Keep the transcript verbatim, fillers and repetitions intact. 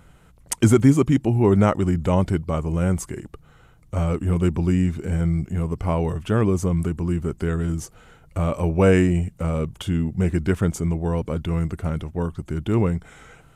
is that these are people who are not really daunted by the landscape. Uh, you know, they believe in, you know, the power of journalism. They believe that there is uh, a way uh, to make a difference in the world by doing the kind of work that they're doing.